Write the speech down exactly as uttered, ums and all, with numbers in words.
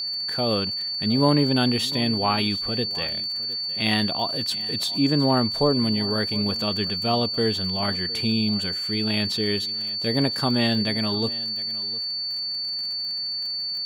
code, and you won't even understand why you put it there. And it's it's even more important when you're working with other developers and larger teams or freelancers. They're going to come in, they're going to look